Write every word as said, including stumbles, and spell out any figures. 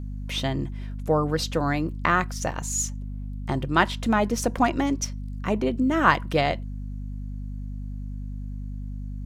option for restoring access. And much to my disappointment, I did not get